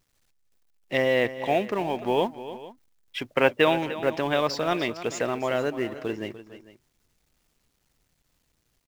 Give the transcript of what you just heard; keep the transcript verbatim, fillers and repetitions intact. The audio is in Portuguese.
é, compra um robô, tipo, pra ter um, pra ter um relacionamento, pra ser a namorada dele, por exemplo.